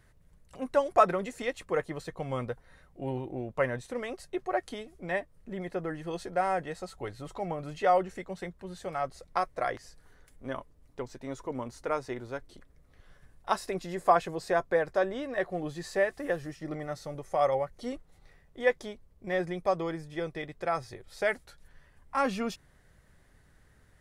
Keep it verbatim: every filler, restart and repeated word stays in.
Então, um padrão de Fiat, por aqui você comanda o, o painel de instrumentos e por aqui, né, limitador de velocidade, essas coisas. Os comandos de áudio ficam sempre posicionados atrás. Não. Então você tem os comandos traseiros aqui. Assistente de faixa você aperta ali, né, com luz de seta e ajuste de iluminação do farol aqui. E aqui, né, os limpadores dianteiro e traseiro, certo? Ajuste